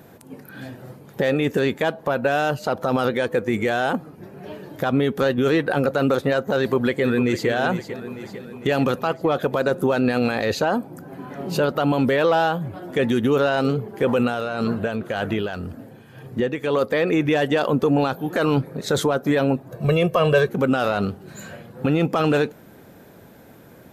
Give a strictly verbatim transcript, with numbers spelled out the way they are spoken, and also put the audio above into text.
T N I terikat pada Sabta Marga ketiga. Kami prajurit Angkatan Bersenjata Republik Indonesia yang bertakwa kepada Tuhan Yang Maha Esa serta membela kejujuran, kebenaran, dan keadilan. Jadi kalau T N I diajak untuk melakukan sesuatu yang menyimpang dari kebenaran, menyimpang dari